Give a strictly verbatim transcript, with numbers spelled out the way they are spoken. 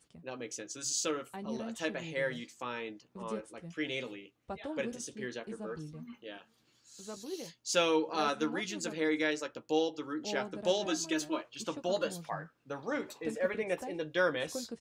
That makes sense. So this is sort of a, a type of hair you'd find on, like prenatally, but it disappears after birth. Yeah. So uh, the regions of hair, you guys, like the bulb, the root, shaft. The bulb is, guess what? Just the bulbous part. The root is everything that's in the dermis.